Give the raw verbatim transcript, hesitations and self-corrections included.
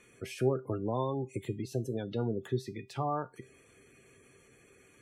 or short or long. It could be something I've done with acoustic guitar.